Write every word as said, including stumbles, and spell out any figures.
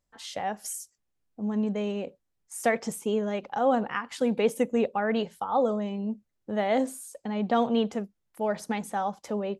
shifts. And when they start to see like, oh, I'm actually basically already following this and I don't need to force myself to wake